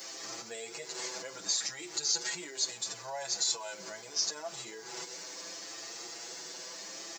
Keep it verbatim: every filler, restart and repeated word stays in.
make it. Remember, the street disappears into the horizon, so I'm bringing this down here.